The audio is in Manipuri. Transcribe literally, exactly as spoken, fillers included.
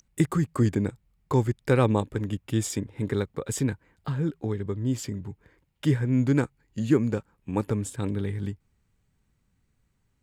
ꯏꯀꯨꯏ ꯀꯨꯏꯗꯅ ꯀꯣꯕꯤꯗ ꯇꯔꯥꯃꯥꯄꯟꯒꯤ ꯀꯦꯁꯁꯤꯡ ꯍꯦꯟꯒꯠꯂꯛꯄ ꯑꯁꯤꯅ ꯑꯍꯜ ꯑꯣꯏꯔꯕ ꯃꯤꯁꯤꯡꯕꯨ ꯀꯤꯍꯟꯗꯨꯅ ꯌꯨꯝꯗ ꯃꯇꯝ ꯁꯥꯡꯅ ꯂꯩꯍꯜꯂꯤ꯫